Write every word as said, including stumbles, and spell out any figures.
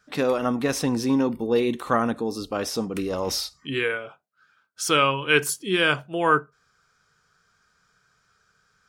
And I'm guessing Xenoblade Chronicles is by somebody else. Yeah. So it's, yeah, more